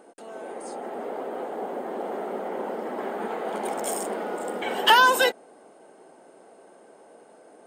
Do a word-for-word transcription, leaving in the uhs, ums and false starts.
How's it?